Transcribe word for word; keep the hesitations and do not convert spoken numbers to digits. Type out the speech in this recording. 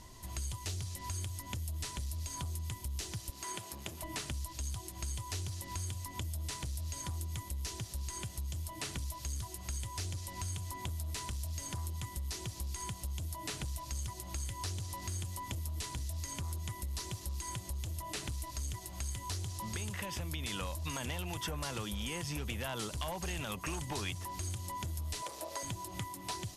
Benja San Vinilo, Manel Mucho Malo i Ezio Vidal obren el Club vuit.